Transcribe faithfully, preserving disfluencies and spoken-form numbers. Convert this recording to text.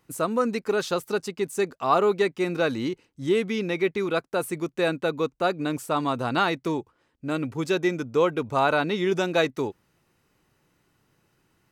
ಸಂಬಂಧಿಕ್ರ ಶಸ್ತ್ರಚಿಕಿತ್ಸೆಗ್ ಆರೋಗ್ಯ ಕೇಂದ್ರಲಿ A B. Negative ರಕ್ತ ಸಿಗುತ್ತೆ ಅಂತ ಗೊತ್ತಾಗ್ ನಂಗ್ ಸಮಾಧಾನ ಆಯ್ತು. ನನ್ ಭುಜದಿಂದ್ ದೊಡ್ಡ್ ಭಾರನೇ ಇಳ್ದಂಗಾಯ್ತು.